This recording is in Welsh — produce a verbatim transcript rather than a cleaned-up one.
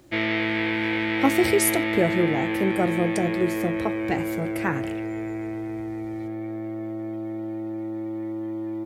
Hoffech chi stopio rhywle cyn gorfod dadlwytho popeth o'r car?